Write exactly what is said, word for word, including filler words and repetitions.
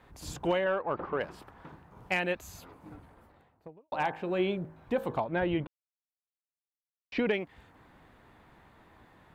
square or crisp. And it's, it's a little actually difficult. Now you shooting